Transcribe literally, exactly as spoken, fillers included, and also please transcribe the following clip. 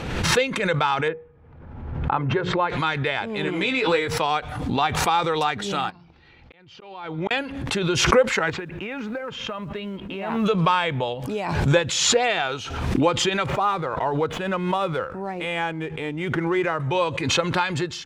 thinking about it, I'm just like my dad. Mm. And immediately I thought, like father, like yeah. son. And so I went to the scripture. I said, is there something in yeah. the Bible yeah. that says what's in a father or what's in a mother? Right. And and you can read our book, and sometimes it's